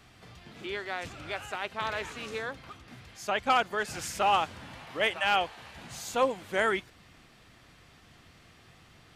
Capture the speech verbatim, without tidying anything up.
Here, guys, we got Psychod, I see here. Psychod versus Saw right now. So very